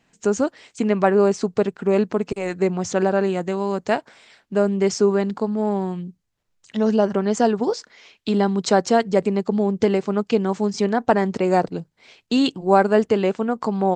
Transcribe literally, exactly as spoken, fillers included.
chistoso. Sin embargo, es súper cruel porque demuestra la realidad de Bogotá, donde suben como los ladrones al bus y la muchacha ya tiene como un teléfono que no funciona para entregarlo y guarda el teléfono como